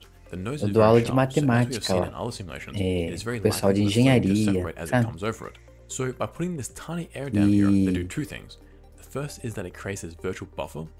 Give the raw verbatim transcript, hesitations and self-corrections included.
Eu dou aula de matemática lá, é, o pessoal de engenharia, sabe? So by putting this tiny air down here, they do two things. The first is that it creates this virtual buffer